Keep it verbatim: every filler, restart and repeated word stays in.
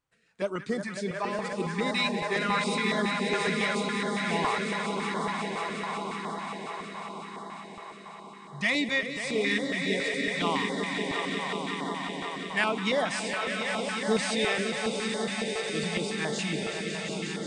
That repentance involves admitting that our sin is against God. David sinned against God. Now, yes, the sin was against Bathsheba.